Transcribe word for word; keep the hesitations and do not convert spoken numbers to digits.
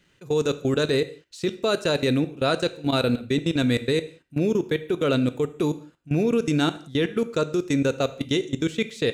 ಹೋದ ಕೂಡಲೇ ಶಿಲ್ಪಾಚಾರ್ಯನು ರಾಜಕುಮಾರನ ಬೆನ್ನಿನ ಮೇಲೆ ಮೂರು ಪೆಟ್ಟುಗಳನ್ನು ಕೊಟ್ಟು, ಮೂರು ದಿನ ಎಳ್ಳು ಕದ್ದು ತಿಂದ ತಪ್ಪಿಗೆ ಇದು ಶಿಕ್ಷೆ.